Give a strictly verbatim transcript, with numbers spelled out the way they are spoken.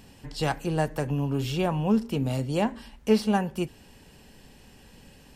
I la tecnologia multimèdia és l'entitat